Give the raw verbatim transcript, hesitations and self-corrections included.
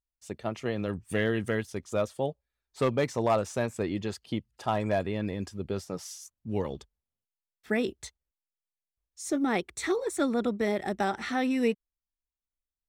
the country, and they're very, very successful. So it makes a lot of sense that you just keep tying that in into the business world. Great. So Mike, tell us a little bit about how you